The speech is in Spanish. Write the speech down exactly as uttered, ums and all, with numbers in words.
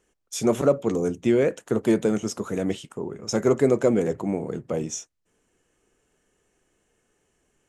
Si no fuera por lo del Tíbet, creo que yo también lo escogería México, güey. O sea, creo que no cambiaría como el país.